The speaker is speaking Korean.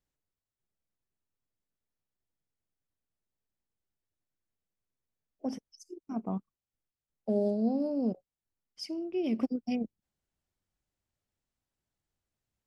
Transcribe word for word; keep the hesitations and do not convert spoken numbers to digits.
어, 진짜 신기하다. 오, 신기해. 근데